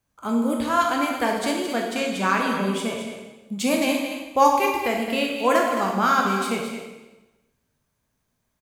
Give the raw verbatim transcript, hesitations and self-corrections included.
અંગૂઠા અને તર્જની વચ્ચે જાળી હોય છે, જેને પોકેટ તરીકે ઓળખવામાં આવે છે.